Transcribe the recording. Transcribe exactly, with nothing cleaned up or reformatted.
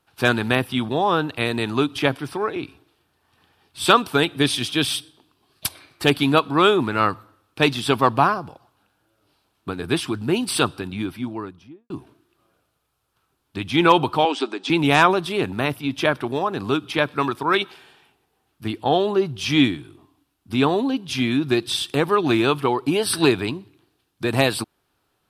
found in Matthew one and in Luke chapter three. Some think this is just taking up room in our pages of our Bible. But now this would mean something to you if you were a Jew. Did you know because of the genealogy in Matthew chapter one and Luke chapter number three, the only Jew, the only Jew that's ever lived or is living that has